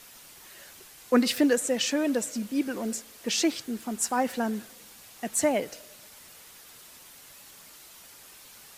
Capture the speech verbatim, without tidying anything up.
Und ich finde es sehr schön, dass die Bibel uns Geschichten von Zweiflern erzählt.